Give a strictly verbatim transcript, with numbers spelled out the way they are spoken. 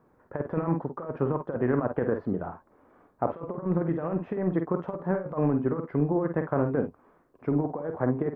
베트남 국가주석 자리를 맡게 됐습니다. 앞서 또름서 기장은 취임 직후 첫 해외 방문지로 중국을 택하는 등 중국과의 관계